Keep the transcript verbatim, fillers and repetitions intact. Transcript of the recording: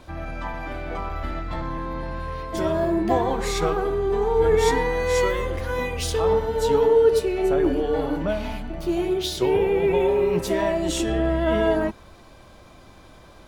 这陌生人是谁？他就在我们中间寻。